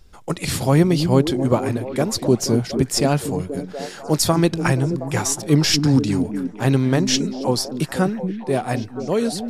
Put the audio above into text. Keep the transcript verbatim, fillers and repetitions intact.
Und ich freue mich heute über eine ganz kurze Spezialfolge. Und zwar mit einem Gast im Studio. Einem Menschen aus Ickern, der ein neues